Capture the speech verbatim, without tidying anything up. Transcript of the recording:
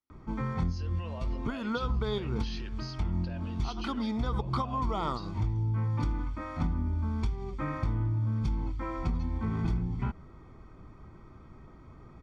Several other Pretty little baby, ships were damaged. How come you never come around?